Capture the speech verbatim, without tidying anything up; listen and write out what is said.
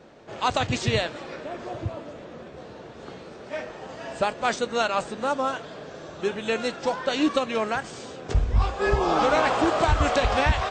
Atak içiye. Sert başladılar aslında ama birbirlerini çok da iyi tanıyorlar. Dönerek süper bir tekme.